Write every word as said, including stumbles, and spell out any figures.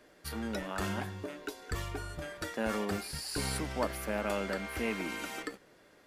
semua. Terus support Feral dan Feby.